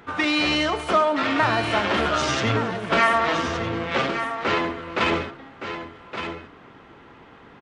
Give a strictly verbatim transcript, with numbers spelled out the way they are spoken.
Feel so nice I could chill.